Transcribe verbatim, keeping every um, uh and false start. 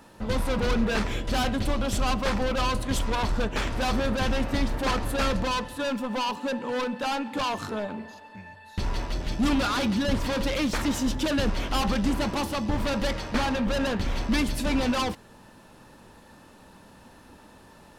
Runden. Kleine Todesstrafe wurde ausgesprochen. Dafür werde ich dich fotze, boxen für Wochen und dann kochen. Junge, eigentlich wollte ich dich nicht killen, aber dieser Passabuch erweckt meinen Willen. Mich zwingen auf